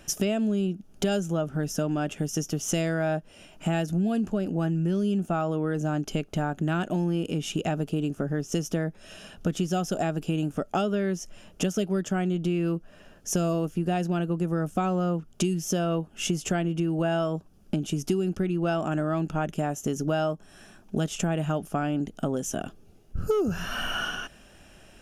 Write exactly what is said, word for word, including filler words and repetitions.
His family does love her so much. Her sister Sarah has one point one million followers on TikTok. Not only is she advocating for her sister, but she's also advocating for others, just like we're trying to do. So if you guys want to go give her a follow, do so. She's trying to do well, and she's doing pretty well on her own podcast as well. Let's try to help find Alyssa. Whew.